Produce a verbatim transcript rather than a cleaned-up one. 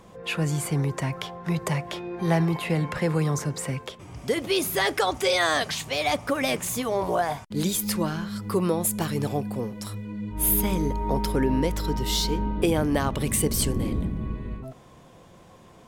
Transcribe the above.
Choisissez Mutac. Mutac, la mutuelle prévoyance obsèques. Depuis cinquante et un que je fais la collection, moi. L'histoire commence par une rencontre. Celle entre le maître de chais et un arbre exceptionnel.